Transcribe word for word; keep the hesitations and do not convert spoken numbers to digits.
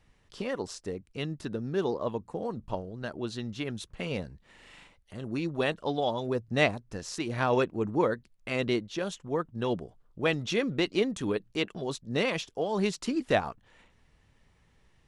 candlestick into the middle of a corn pone that was in Jim's pan. And we went along with Nat to see how it would work, and it just worked noble. When Jim bit into it, it almost gnashed all his teeth out.